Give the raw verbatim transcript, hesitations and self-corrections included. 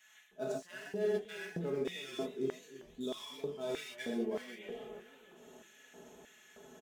A standard conveyor is long, high, and wide.